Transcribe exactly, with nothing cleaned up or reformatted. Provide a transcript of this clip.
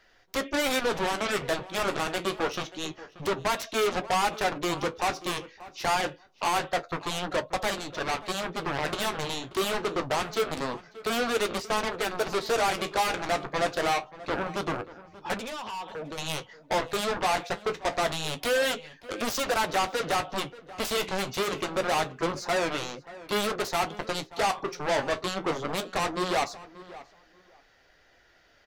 कितने ही नौजवानों ने डंकियां लगाने की कोशिश की, जो बच के वो पार चढ़ गए, जो फंस के शायद आज तक तो कईयों का पता ही नहीं चला, कईयों की तो हड्डियां मिली, कईयों के तो ढांचे मिले, कईयों के रेगिस्तानों के अंदर से सिर्फ आई डी कार्ड मिला तो पता चला कि उनकी तो हड्डियां हाथ हो गई हैं और कईयों का आज तक कुछ पता नहीं है कि इसी तरह जाते जाते किसी किसी जेल के अंदर आज झुलसाए हुए हैं, कईयों के साथ पता नहीं क्या कुछ हुआ होगा, कईयों को जमीन काट गई।